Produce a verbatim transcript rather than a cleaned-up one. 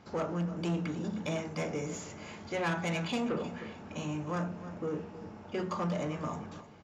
what we know deeply, and that is giraffe and a kangaroo. And what would you call the animal?